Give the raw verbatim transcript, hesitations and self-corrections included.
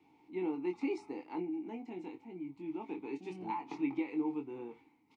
you know, they taste it, and nine times out of ten you do love it, but it's just mm. actually getting over the